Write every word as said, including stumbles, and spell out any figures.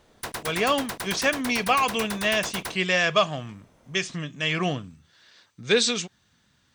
واليوم يسمي بعض الناس كلابهم باسم نيرون. This is